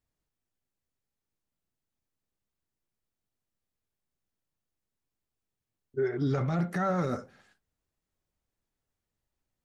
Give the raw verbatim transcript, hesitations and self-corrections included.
Eh, La marca